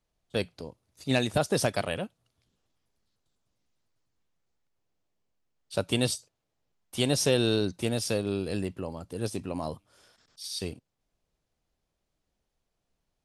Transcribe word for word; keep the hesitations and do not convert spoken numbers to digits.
Perfecto. ¿Finalizaste esa carrera? O sea, tienes, tienes el, tienes el, el diploma, eres diplomado. Sí.